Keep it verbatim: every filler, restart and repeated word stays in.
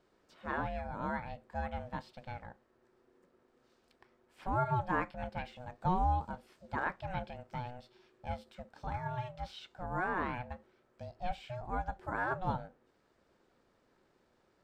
how you are a good investigator. Formal documentation. The goal of documenting things is to clearly describe the issue or the problem.